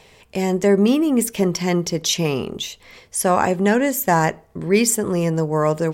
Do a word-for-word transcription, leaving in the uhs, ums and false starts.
And their meanings can tend to change. So I've noticed that recently in the world, there